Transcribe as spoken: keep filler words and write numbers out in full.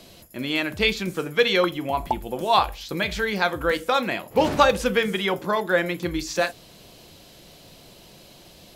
In the annotation for the video you want people to watch, so make sure you have a great thumbnail. Both types of in-video programming can be set